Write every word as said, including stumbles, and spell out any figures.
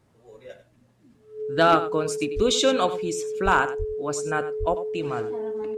The constitution of his flat was not optimal.